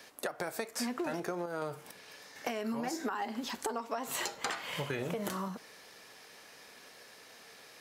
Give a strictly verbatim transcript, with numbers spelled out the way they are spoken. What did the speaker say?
Ja, perfekt. Ja, gut. Dann können wir ja... Äh, Moment raus. mal, ich habe da noch was. Okay. Genau.